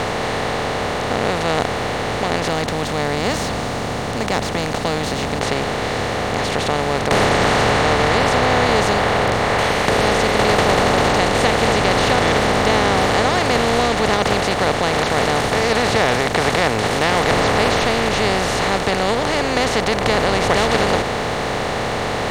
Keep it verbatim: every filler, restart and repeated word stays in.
However, mine's eye towards where he is. The gap's being closed, as you can see. Astro's trying to work the way where he is and where he isn't. That's going to be a problem for ten seconds. He gets shut down. And I'm in love with how Team Secret are playing this right now. It is, yeah, because again, now again, space changes have been a little hit and miss. It did get at least dealt with in the